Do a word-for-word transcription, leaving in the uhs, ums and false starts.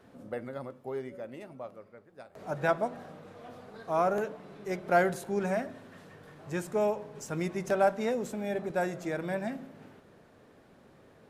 बैठने का हमें कोई अधिकार नहीं है, हम वॉकआउट करके जा रहे हैं। अध्यापक और एक प्राइवेट स्कूल है जिसको समिति चलाती है, उसमें मेरे पिताजी चेयरमैन हैं।